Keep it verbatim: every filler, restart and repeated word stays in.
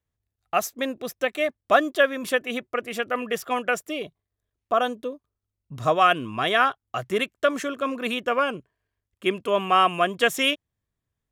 अस्मिन् पुस्तके पञ्चविंशतिः प्रतिशतं डिस्कौण्ट् अस्ति, परन्तु भवान् मया अतिरिक्तं शुल्कं गृहीतवान्। किं त्वं मां वञ्चसि?